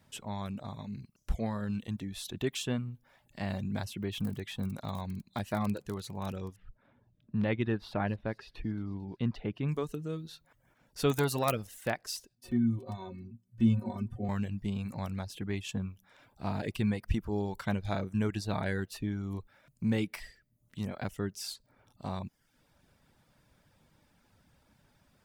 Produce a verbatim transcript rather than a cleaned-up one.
on um, porn-induced addiction and masturbation addiction, um, I found that there was a lot of negative side effects to intaking both of those. So there's a lot of effects to um, being on porn and being on masturbation. Uh, it can make people kind of have no desire to make, you know, efforts. Um,